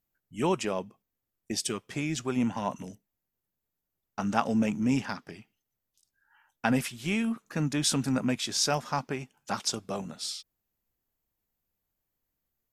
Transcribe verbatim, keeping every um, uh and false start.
Your job is to appease William Hartnell, and that will make me happy. And if you can do something that makes yourself happy, that's a bonus.